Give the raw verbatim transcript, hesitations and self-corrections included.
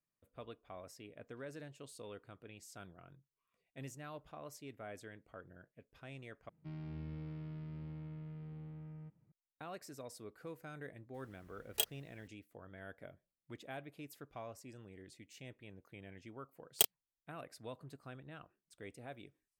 of Public Policy at the residential solar company Sunrun, and is now a policy advisor and partner at Pioneer Public. Alex is also a co-founder and board member of Clean Energy for America, which advocates for policies and leaders who champion the clean energy workforce. Alex, welcome to Climate Now. It's great to have you.